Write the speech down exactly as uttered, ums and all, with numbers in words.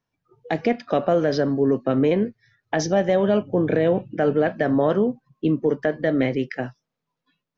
Aquest cop el desenvolupament es va deure al conreu del blat de moro importat d'Amèrica.